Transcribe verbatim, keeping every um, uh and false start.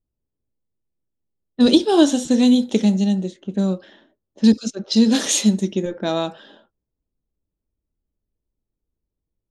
でも今はさすがにって感じなんですけど、それこそ中学生ん時とかは